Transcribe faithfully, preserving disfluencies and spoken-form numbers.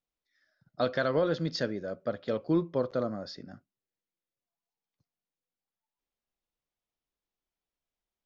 El caragol és mitja vida, per qui al cul porta la medecina.